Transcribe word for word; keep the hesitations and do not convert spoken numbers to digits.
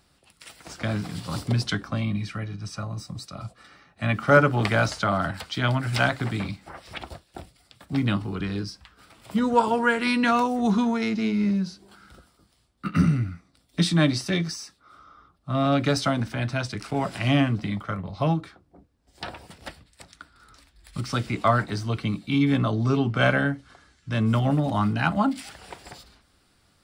This guy's like Mister Clean. He's ready to sell us some stuff. An incredible guest star. Gee, I wonder who that could be. We know who it is. You already know who it is. Issue ninety-six. Uh, guest starring the Fantastic Four and the Incredible Hulk. Looks like the art is looking even a little better than normal on that one.